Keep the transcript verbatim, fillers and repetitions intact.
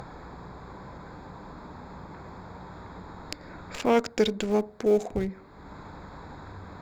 фактор два похуй